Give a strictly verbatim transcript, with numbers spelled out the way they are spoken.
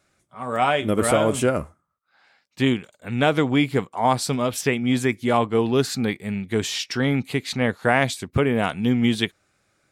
All right, another bro. solid show. Dude, another week of awesome upstate music. Y'all go listen to and go stream Kick Snare Crash. They're putting out new music